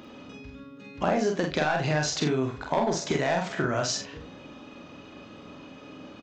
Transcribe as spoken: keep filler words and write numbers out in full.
Why is it that God has to almost get after us